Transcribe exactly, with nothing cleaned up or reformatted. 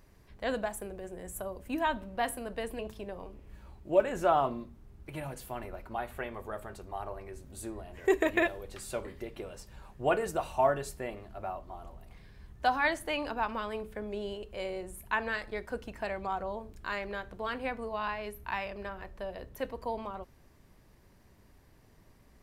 They're the best in the business. So if you have the best in the business, you know. What is, um, you know, it's funny, like my frame of reference of modeling is Zoolander, you know, which is so ridiculous. What is the hardest thing about modeling? The hardest thing about modeling for me is I'm not your cookie cutter model. I am not the blonde hair, blue eyes. I am not the typical model.